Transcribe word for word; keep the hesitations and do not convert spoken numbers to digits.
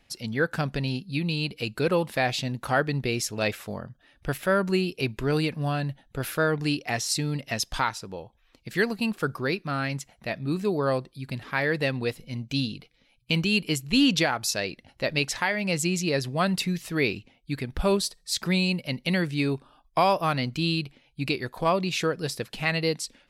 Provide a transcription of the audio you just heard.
In your company, you need a good old-fashioned carbon-based life form, preferably a brilliant one, preferably as soon as possible. If you're looking for great minds that move the world, you can hire them with Indeed. Indeed is the job site that makes hiring as easy as one, two, three. You can post, screen, and interview all on Indeed. You get your quality shortlist of candidates